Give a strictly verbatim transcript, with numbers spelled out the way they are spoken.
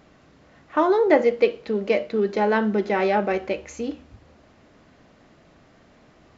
how long does it take to get to Jalan Berjaya by taxi